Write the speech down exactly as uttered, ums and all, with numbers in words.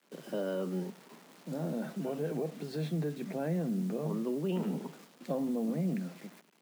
Um, no, what what position did you play in, Bill? On the wing. On the wing.